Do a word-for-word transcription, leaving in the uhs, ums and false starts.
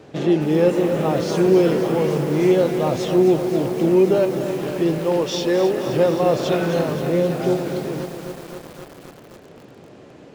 Brasileiro na sua economia, na sua cultura e no seu relacionamento